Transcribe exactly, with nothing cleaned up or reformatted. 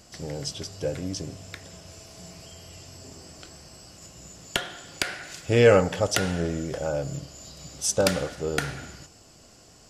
Yeah, it's just dead easy. Here I'm cutting the um, stem of the